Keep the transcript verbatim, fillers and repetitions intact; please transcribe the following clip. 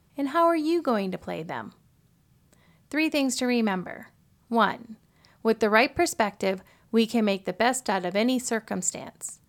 And how are you going to play them? Three things to remember. One, with the right perspective, we can make the best out of any circumstance.